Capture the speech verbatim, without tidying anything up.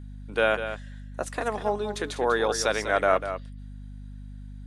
And, uh, that's kind of a whole new tutorial setting that up.